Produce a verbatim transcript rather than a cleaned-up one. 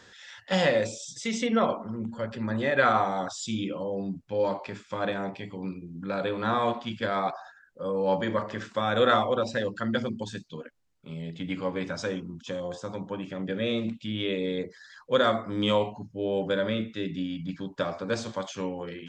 Eh, s- sì, sì, no, in qualche maniera sì, ho un po' a che fare anche con l'aeronautica, eh, o avevo a che fare, ora, ora sai, ho cambiato un po' settore, eh, ti dico la verità, sai, cioè, ho stato un po' di cambiamenti e ora mi occupo veramente di, di tutt'altro. Adesso faccio